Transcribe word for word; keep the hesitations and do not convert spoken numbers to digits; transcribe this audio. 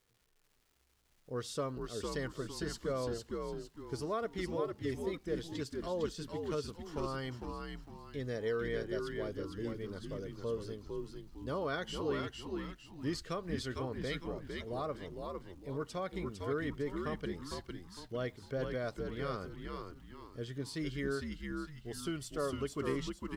or some or, or some, San Francisco, because a lot of people, they think that it's just, oh, it's just because of crime in that area, that's why they're leaving, that's why they're closing. No, actually, these companies are going bankrupt, a lot of them, and we're talking very big companies, like Bed Bath and Beyond. As you can see here, we'll soon start liquidation